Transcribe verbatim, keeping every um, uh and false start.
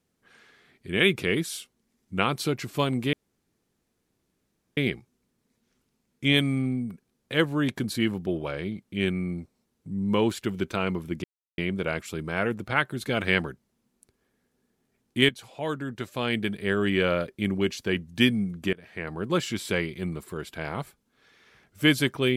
In any case, not such a fun game. In every conceivable way, in most of the time of the game that actually mattered, the Packers got hammered. It's harder to find an area in which they didn't get hammered, let's just say in the first half. Physically,